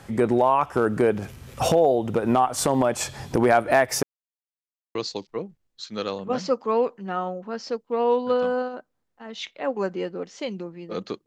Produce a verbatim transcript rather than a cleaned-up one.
a good lock or a good hold, but not so much that we have X. Russell Crowe? Cinderela Man? Russell Crowe, não. Russell Crowe, Então, uh, acho que é o Gladiador, sem dúvida. eu tô-